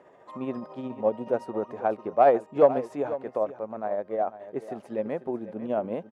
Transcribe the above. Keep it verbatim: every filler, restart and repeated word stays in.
कश्मीर की मौजूदा सूरत हाल के बायस यौम सियाह के तौर पर मनाया गया। इस सिलसिले में पूरी दुनिया में